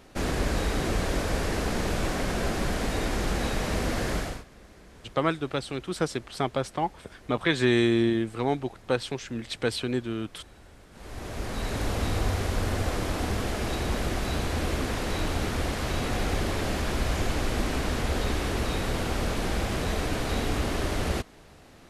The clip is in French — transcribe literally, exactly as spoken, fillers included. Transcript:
J'ai pas mal de passion et tout, ça c'est plus un passe-temps. Mais après, j'ai vraiment beaucoup de passion, je suis multipassionné de tout.